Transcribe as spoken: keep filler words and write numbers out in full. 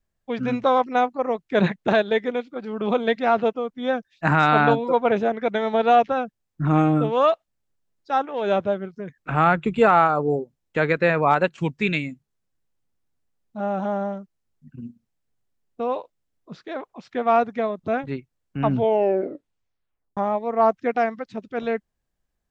कुछ दिन हम्म। तो वो अपने आप को रोक के रखता है, लेकिन उसको झूठ बोलने की आदत होती है और हाँ लोगों तो। को परेशान करने में मजा आता है। तो हाँ। वो चालू हो जाता है फिर से। हाँ क्योंकि आ, वो क्या कहते हैं, वो आदत छूटती नहीं है। हाँ हाँ हाँ। हम्म। तो उसके उसके बाद क्या होता है। जी। अब हम्म। वो, हाँ वो रात के टाइम पे छत पे लेट